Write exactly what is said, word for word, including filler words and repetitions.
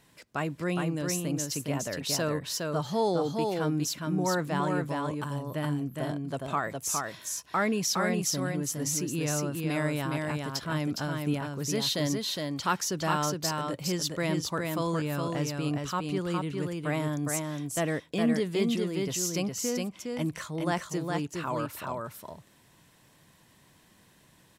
by bringing, by bringing those, those things, together. things together. So, so the whole, the whole becomes, becomes more valuable, more valuable uh, than, uh, than the, the, parts. the parts. Arnie Sorensen, Arnie Sorensen, who was the C E O of Marriott, Marriott at the time, at the time of the acquisition, of the acquisition talks about, talks about his brand his portfolio, portfolio as being as populated, populated with brands, brands that are individually, that are individually distinctive, distinctive and collectively, and collectively powerful. powerful.